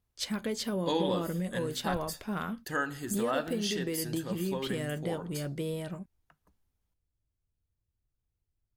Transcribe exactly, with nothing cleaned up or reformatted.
Chake chawa bor me o chawa pa. Turn his eleven ships into a floating fort.